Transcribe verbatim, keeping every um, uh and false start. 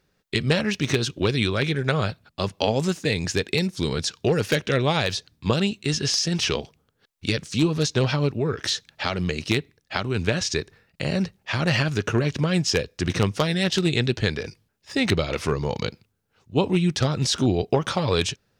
It matters because, whether you like it or not, of all the things that influence or affect our lives, money is essential. Yet few of us know how it works, how to make it, how to invest it, and how to have the correct mindset to become financially independent. Think about it for a moment. What were you taught in school or college